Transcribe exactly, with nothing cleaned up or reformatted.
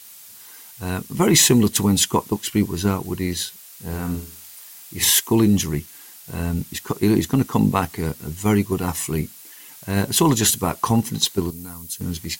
Uh, very similar to when Scott Duxbury was out with his um, his skull injury. Um, he's, co- he's going to come back a, a very good athlete. Uh, it's all just about confidence building now in terms of his